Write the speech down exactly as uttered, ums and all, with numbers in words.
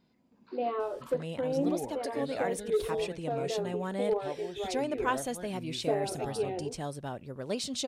Now, For me, I was a little skeptical the artist could capture the emotion I wanted, but during the process, they have you share some personal details about your relationship